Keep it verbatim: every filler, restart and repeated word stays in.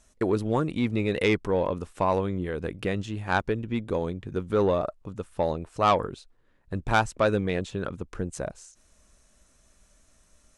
It was one evening in April of the following year that Genji happened to be going to the villa of the falling flowers, and passed by the mansion of the princess.